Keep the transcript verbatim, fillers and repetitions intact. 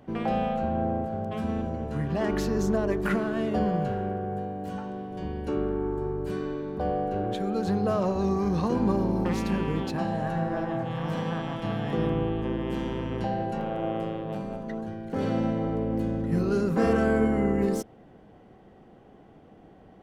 Relax is not a crime. To lose in love almost every time. Elevator is